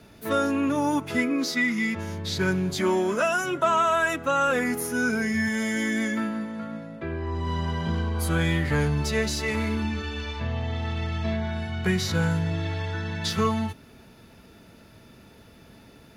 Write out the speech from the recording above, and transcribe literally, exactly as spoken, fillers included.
愤怒平息，神救恩白白赐予，罪人皆信，被神称。